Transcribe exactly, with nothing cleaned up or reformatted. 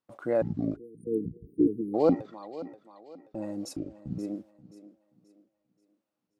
created my work, and